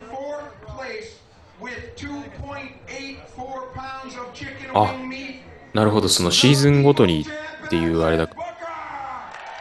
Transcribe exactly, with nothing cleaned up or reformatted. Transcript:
Fourth place with two point eight four pounds of chicken wing meat.なるほど、そのシーズンごとにっていうあれだ。